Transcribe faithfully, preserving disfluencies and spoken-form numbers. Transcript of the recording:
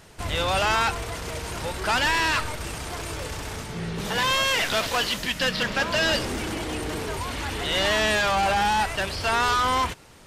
Et voilà. Au connard. Allez, refroidi putain de sulfateuse. Et voilà, t'aimes ça hein?